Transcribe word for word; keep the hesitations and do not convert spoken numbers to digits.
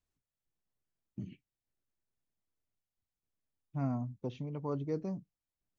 हाँ, कश्मीर में पहुंच गए थे।